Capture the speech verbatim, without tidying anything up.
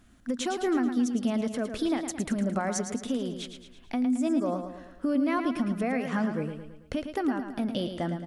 The children monkeys began to throw peanuts between the bars of the cage, and Zingle, who had now become very hungry, picked them up and ate them.